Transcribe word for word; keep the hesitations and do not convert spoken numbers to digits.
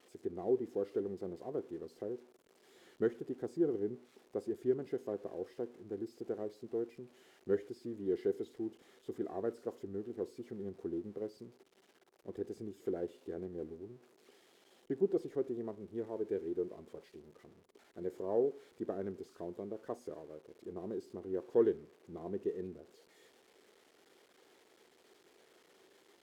also genau die Vorstellung seines Arbeitgebers teilt? Möchte die Kassiererin, dass ihr Firmenchef weiter aufsteigt in der Liste der reichsten Deutschen? Möchte sie, wie ihr Chef es tut, so viel Arbeitskraft wie möglich aus sich und ihren Kollegen pressen? Und hätte sie nicht vielleicht gerne mehr Lohn? Wie gut, dass ich heute jemanden hier habe, der Rede und Antwort stehen kann. Eine Frau, die bei einem Discounter an der Kasse arbeitet. Ihr Name ist Maria Collin, Name geändert.